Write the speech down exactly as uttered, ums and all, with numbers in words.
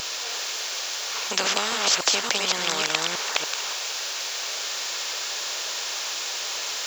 два в степени ноль.